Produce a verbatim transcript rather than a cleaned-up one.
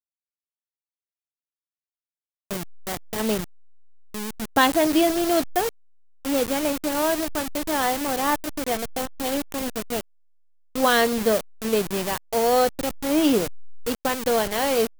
Exactamente. Pasan diez minutos y ella le dice, oye, ¿cuánto se va a demorar? Porque ya me tengo que ir, no sé qué. Cuando le llega otro pedido y cuando van a ver